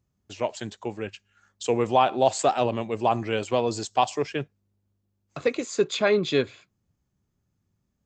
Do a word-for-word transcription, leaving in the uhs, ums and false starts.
drops into coverage. So we've like lost that element with Landry as well as his pass rushing. I think it's a change of